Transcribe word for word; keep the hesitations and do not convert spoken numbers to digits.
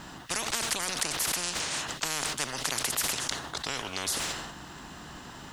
proatlantický a demokratický. Kto je od nás?